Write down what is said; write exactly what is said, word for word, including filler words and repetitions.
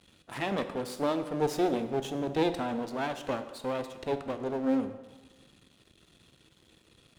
A hammock was slung from the ceiling, which in the daytime was lashed up so as to take but little room.